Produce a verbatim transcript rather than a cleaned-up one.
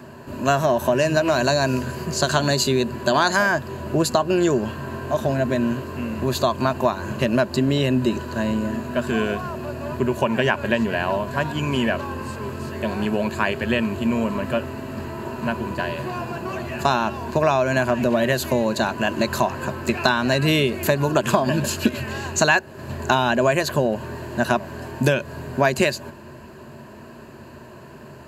เราขอขอเล่นสักหน่อยแล้วกันสักครั้งในชีวิตแต่ว่าถ้าวูดสต็อกยังอยู่ก็คงจะเป็นวูดสต็อกมากกว่าเห็นแบบจิมมี่เฮนดริกอะไรเงี้ยก็คือทุกคนก็อยากไปเล่นอยู่แล้วถ้ายิ่งมีแบบอย่างมีวงไทยไปเล่นที่นู่นมันก็น่าภูมิใจฝากพวกเราด้วยนะครับ The Whitest Crow จาก Red Record ครับติดตามได้ที่ เฟซบุ๊ก ดอท คอม สแลช The Whitest Crow นะครับ The Whitest